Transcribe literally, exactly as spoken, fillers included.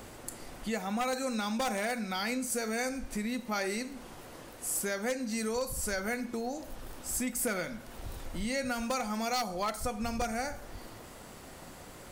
कि हमारा जो नंबर है nine seven three five seven zero seven to six seven, ये नंबर हमारा व्हाट्सअप नंबर है।